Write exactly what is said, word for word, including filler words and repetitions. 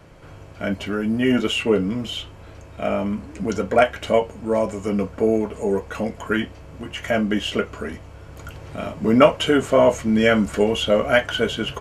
and to renew the swims um, with a black top rather than a board or a concrete, which can be slippery. Uh, we're not too far from the M four, so access is